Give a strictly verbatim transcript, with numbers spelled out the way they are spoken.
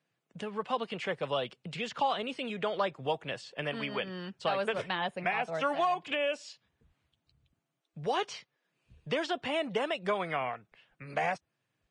the Republican trick of, like, just call anything you don't like wokeness, and then mm, we win. So, that like, was what Madison Master wokeness! What? There's a pandemic going on. Master